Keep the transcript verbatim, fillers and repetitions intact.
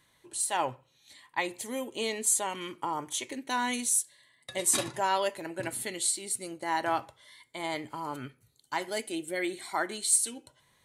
So I threw in some um, chicken thighs and some garlic, and I'm going to finish seasoning that up. And um, I like a very hearty soup.